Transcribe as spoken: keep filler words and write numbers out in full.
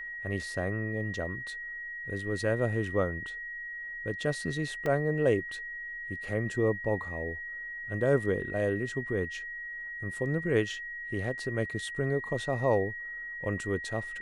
and he sang and jumped, as was ever his wont. But just as he sprang and leaped, he came to a bog-hole, and over it lay a little bridge, and from the bridge he had to make a spring across a hole onto a tuft